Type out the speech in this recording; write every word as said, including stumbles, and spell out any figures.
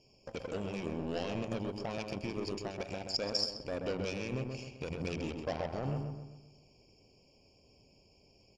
If only one of your client computers are trying to access that domain, then it may be a problem.